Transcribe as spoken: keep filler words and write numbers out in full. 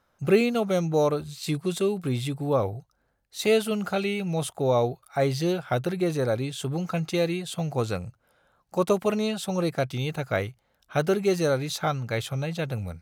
ब्रै नबेम्बर जिगुजौ ब्रैजिगु आव, से जूनखालि मस्क'आव आइजो हादोरगेजेरारि सुबुंखान्थियारि संघजों गथ'फोरनि संरैखाथिनि थाखाय हादोरगेजेरारि सान गायसननाय जादोंमोन।